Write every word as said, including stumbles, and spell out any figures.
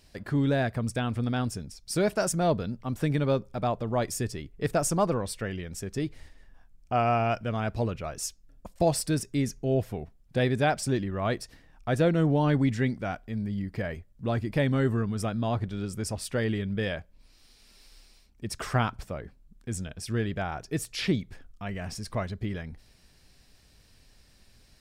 Like cool air comes down from the mountains. So if that's Melbourne, I'm thinking about, about the right city. If that's some other Australian city, uh, then I apologise. Foster's is awful. David's absolutely right. I don't know why we drink that in the U K. Like it came over and was like marketed as this Australian beer. It's crap though, isn't it? It's really bad. It's cheap, I guess, is quite appealing.